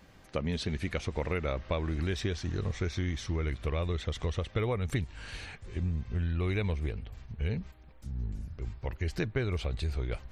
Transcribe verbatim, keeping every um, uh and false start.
también significa socorrer a Pablo Iglesias, y yo no sé si su electorado, esas cosas, pero bueno, en fin, eh, lo iremos viendo, ¿eh? Porque este Pedro Sánchez, oiga,